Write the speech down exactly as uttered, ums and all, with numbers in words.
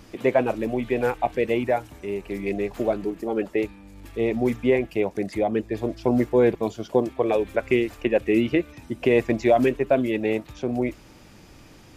de ganarle muy bien a, a Pereira, eh, que viene jugando últimamente eh, muy bien, que ofensivamente son, son muy poderosos con, con la dupla que, que ya te dije, y que defensivamente también eh, son muy